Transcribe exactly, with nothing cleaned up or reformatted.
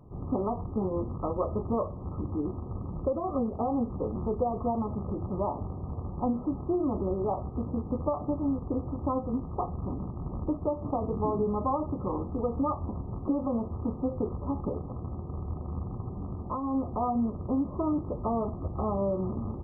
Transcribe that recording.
selecting uh, what the book produced, they don't mean anything, but they're grammatically correct. And presumably that's because the book doesn't synthesize instructions. It just said a volume of articles. It was not given a specific topic. And um, in terms of um,